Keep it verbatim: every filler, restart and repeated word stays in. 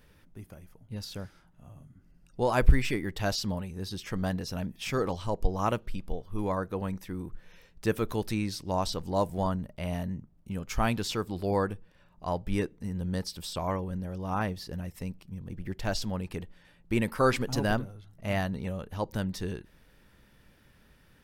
be faithful. Yes, sir. Um, well, I appreciate your testimony. This is tremendous, and I'm sure it'll help a lot of people who are going through difficulties, loss of loved one, and you know, trying to serve the Lord, albeit in the midst of sorrow in their lives. And I think you know, maybe your testimony could be an encouragement to them, and you know, help them to